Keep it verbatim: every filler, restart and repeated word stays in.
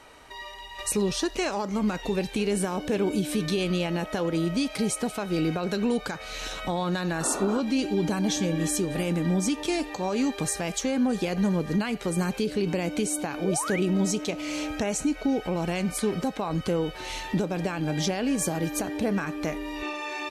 Slušate odlomak uvertire za operu Ifigenija na Tauridi Kristofa Vilibalda Gluka. Ona nas uvodi u današnju emisiju Vreme muzike, koju posvećujemo jednom od najpoznatijih libretista u istoriji muzike, pesniku Lorenzu da Ponteu. Dobar dan vam želi Zorica Premate.